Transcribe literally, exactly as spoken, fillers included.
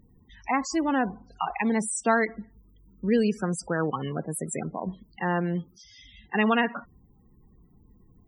I actually want to, I'm going to start really from square one with this example. Um, and I want to